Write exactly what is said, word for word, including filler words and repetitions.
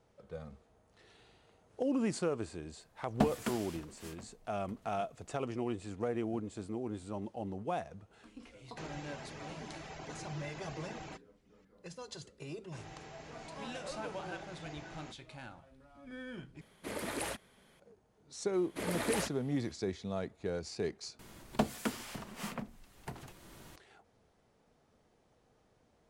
down. All of these services have worked for audiences, um, uh, for television audiences, radio audiences, and audiences on, on the web. He's got a nervous blink. It's a mega blink. It's not just a blink. It looks like what happens when you punch a cow. Mm. So, in the case of a music station like uh, Six,